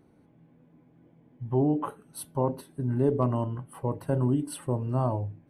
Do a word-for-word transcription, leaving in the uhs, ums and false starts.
Book spot in Lebanon for ten weeks from now